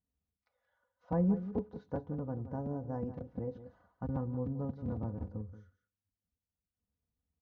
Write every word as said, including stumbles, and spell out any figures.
Firefox ha estat una ventada d'aire fresc en el món dels navegadors.